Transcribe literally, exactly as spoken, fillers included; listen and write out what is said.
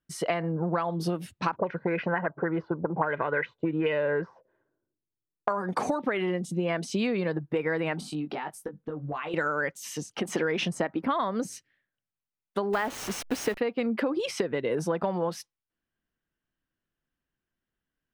and realms of pop culture creation that have previously been part of other studios are incorporated into the M C U, you know, the bigger the M C U gets, the, the wider its consideration set becomes, the less specific and cohesive it is. Like almost